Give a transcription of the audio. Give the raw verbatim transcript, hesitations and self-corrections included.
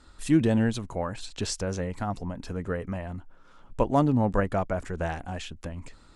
Few dinners, of course, just as a compliment to the great man. But London will break up after that, I should think.